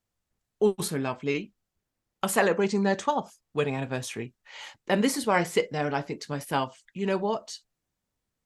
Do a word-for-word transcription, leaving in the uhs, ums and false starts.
also lovely, are celebrating their twelfth wedding anniversary. And this is where I sit there and I think to myself, you know what?